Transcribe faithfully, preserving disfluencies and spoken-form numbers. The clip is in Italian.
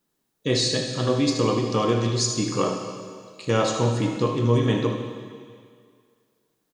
Esse hanno visto la vittoria degli Stickler, che ha sconfitto il movimento